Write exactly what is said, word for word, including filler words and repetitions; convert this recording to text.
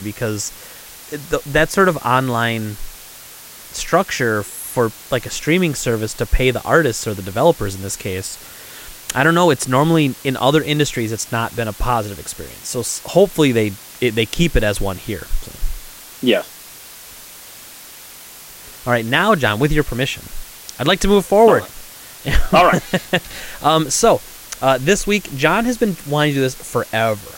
because th- that sort of online structure for like a streaming service to pay the artists or the developers in this case, I don't know, it's normally in other industries it's not been a positive experience. So hopefully they it, they keep it as one here. So. Yeah. All right, now John, with your permission, I'd like to move forward. All right. All right. um, so uh, this week, John has been wanting to do this forever.